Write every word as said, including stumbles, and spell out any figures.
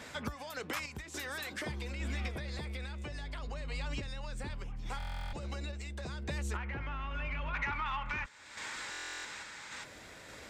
I groove on the beat, this shit really cracking. These niggas they lacking. I feel like I'm Webby. I'm yelling, what's happening? I whipping the ether, I'm dashing. I got my own lingo, I got my own fashion.